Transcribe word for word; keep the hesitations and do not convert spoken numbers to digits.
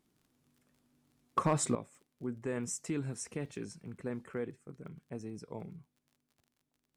Kosloff would then steal her sketches and claim credit for them as his own.